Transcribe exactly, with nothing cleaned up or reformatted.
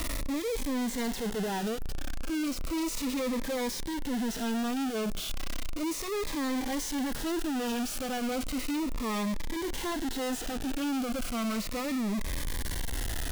Many things, answered the rabbit, who was pleased to hear the girl speak in his own language. In summertime I see the clover leaves that I love to feed upon, and the cabbages at the end of the farmer's garden.